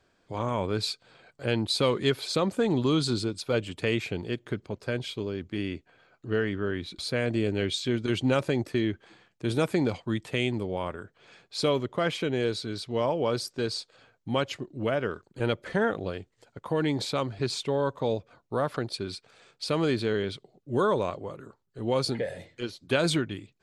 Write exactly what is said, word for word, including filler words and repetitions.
Wow, this, and so if something loses its vegetation, it could potentially be very, very sandy, and there's there's nothing to there's nothing to retain the water. So the question is, is well, was this much wetter? And apparently, according to some historical references, some of these areas were a lot wetter. It wasn't Okay. as deserty